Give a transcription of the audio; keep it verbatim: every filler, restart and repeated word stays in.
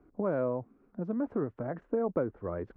Well, as a matter of fact, they are both right.